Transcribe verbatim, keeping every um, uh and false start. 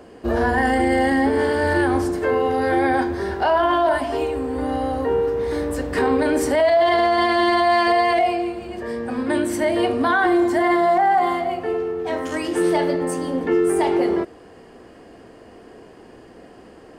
seventeen seconds.